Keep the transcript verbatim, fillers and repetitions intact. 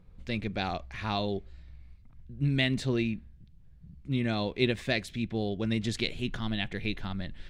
think about how mentally, you know, it affects people when they just get hate comment after hate comment.